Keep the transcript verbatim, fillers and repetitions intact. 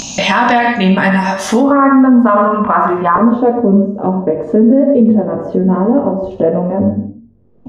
beherbergt neben einer hervorragenden Sammlung brasilianischer Kunst auch wechselnde internationale Ausstellungen.